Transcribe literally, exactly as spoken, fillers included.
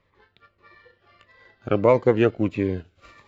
Рыбалка в Якутии.